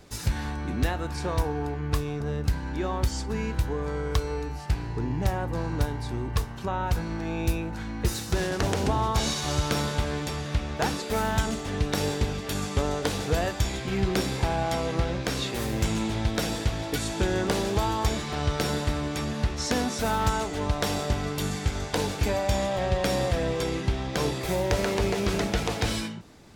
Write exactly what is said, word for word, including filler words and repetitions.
You never told me that your sweet words were never meant to apply to me. It's been a long time, that's granted, but I bet you haven't changed. It's been a long time since I was okay, okay.